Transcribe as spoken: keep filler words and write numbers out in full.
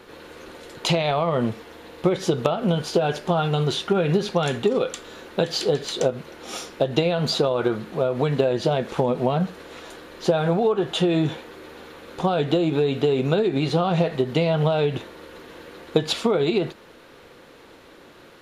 tower and press the button and it starts playing on the screen. This won't do it. That's, that's a, a downside of uh, Windows eight point one. So in order to play D V D movies, I had to download, it's free, it,